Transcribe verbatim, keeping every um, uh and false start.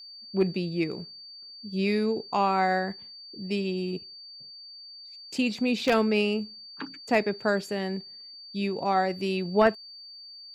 would be you. You are the teach me, show me type of person. You are the what's